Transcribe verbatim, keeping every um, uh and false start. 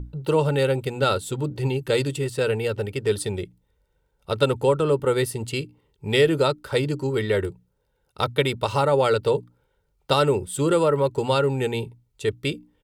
ద్రోహనేరం కింద సుబుద్ధిని ఖైదు చేశారని అతనికి తెలిసింది. అతను కోటలో ప్రవేశించి నేరుగా ఖైదుకు వెళ్ళాడు. అక్కడి పహరావాళ్లతో తాను శూరవర్మ కుమారుణ్ణని చెప్పి